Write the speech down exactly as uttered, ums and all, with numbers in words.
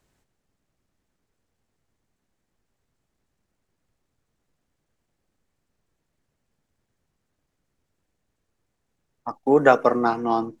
Aku udah pernah nonton